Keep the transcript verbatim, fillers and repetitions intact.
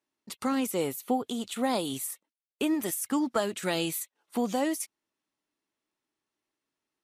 prizes for each race. In the school boat race, for those